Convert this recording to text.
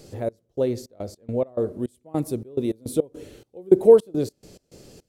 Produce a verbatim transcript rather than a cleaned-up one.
has placed us and what our responsibility is. And so over the course of this